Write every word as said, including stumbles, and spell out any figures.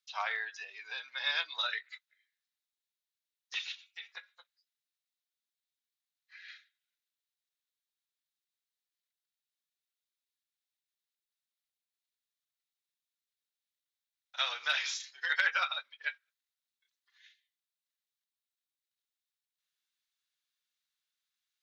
entire day then, man. Like, oh, nice. Right on, yeah.